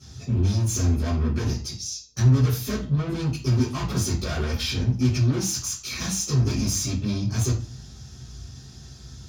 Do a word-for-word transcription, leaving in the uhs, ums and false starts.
needs and vulnerabilities. And with the Fed moving in the opposite direction, it risks casting the E C B as a